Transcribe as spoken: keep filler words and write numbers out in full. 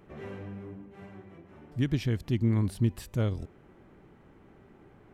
Wir beschäftigen uns mit der